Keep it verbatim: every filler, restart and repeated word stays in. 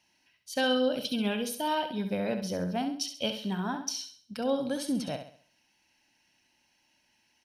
So, if you notice that, you're very observant. If not, go listen to it.